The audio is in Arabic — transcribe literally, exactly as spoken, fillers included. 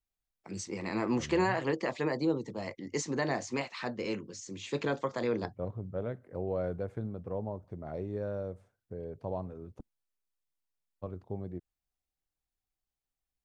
أنا س- يعني انا المشكله ان انا تمام. اغلبيه الافلام القديمه بتبقى الاسم ده انا سمعت حد قاله بس مش فاكر انا اتفرجت عليه ولا لا. انت واخد بالك، هو ده فيلم دراما اجتماعية، في طبعا إطار كوميدي.